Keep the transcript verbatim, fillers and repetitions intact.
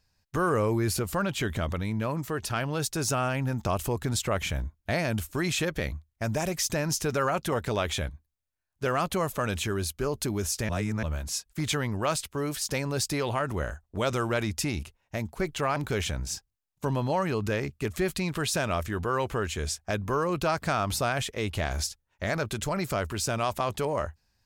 Burrow is a furniture company known for timeless design and thoughtful construction, and free shipping, and that extends to their outdoor collection. Their outdoor furniture is built to withstand elements, featuring rust-proof stainless steel hardware, weather-ready teak, and quick-dry cushions. For Memorial Day, get fifteen percent off your Burrow purchase at burrow dot com slash A cast, and up to twenty-five percent off outdoor.